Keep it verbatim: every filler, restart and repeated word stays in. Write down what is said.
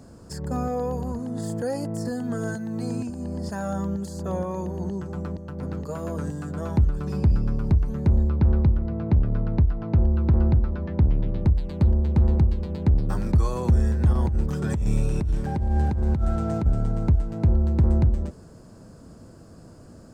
Go straight to my knees. I'm so I'm going on clean. I'm going on clean.